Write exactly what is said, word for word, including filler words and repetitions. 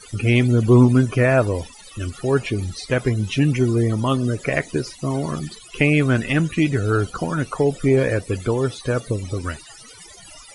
came the boom and cavil, and Fortune, stepping gingerly among the cactus thorns, came and emptied her cornucopia at the doorstep of the ring.